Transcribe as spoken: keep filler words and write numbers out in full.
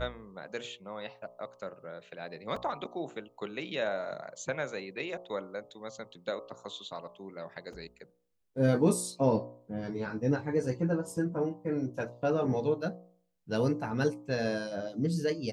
ما قدرش ان هو يحرق اكتر في الاعدادي. هو انتوا عندكم في الكليه سنه زي ديت، ولا انتوا مثلا بتبداوا التخصص على طول او حاجه زي كده؟ آه، بص اه يعني عندنا حاجة زي كده، بس انت ممكن تتفادى الموضوع ده لو انت عملت آه، مش زي